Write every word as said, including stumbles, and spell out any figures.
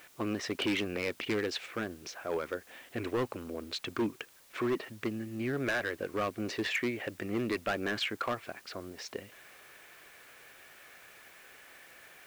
On this occasion they appeared as friends, however, and welcome ones to boot, for it had been a near matter that Robin's history had been ended by Master Carfax on this day.